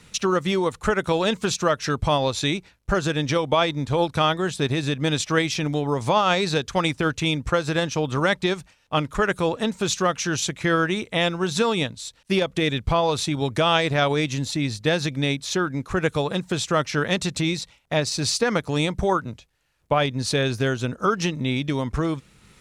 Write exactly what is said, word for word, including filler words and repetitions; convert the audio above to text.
A review of critical infrastructure policy. President Joe Biden told Congress that his administration will revise a twenty thirteen presidential directive on critical infrastructure security and resilience. The updated policy will guide how agencies designate certain critical infrastructure entities as systemically important. Biden says there's an urgent need to improve